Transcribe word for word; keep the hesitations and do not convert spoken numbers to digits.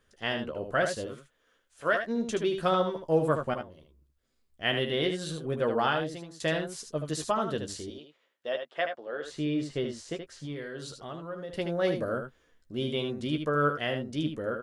and oppressive threaten to become overwhelming, and it is with a rising sense of despondency that Kepler sees his six years' unremitting labor leading deeper and deeper